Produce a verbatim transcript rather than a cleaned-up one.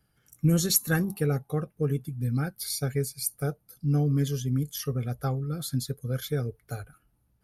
No és estrany que l'acord polític de maig s'hagués estat nou mesos i mig sobre la taula sense poder-se adoptar.